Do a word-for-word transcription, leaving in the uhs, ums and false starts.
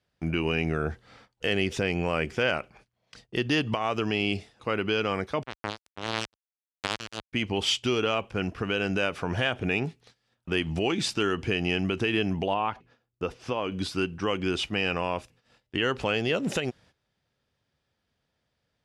doing or anything like that. It did bother me quite a bit on a couple. People stood up and prevented that from happening. They voiced their opinion, but they didn't block the thugs that drug this man off the airplane. The other thing,